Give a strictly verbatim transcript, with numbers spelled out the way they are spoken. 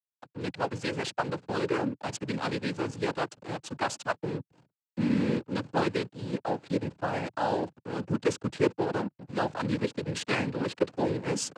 Ich habe sehr, sehr spannende Folge, als wir den A D W-Versiert zu Gast hatten. Eine Folge, die auf jeden Fall auch gut diskutiert wurde, die auch an die richtigen Stellen durchgedrungen ist.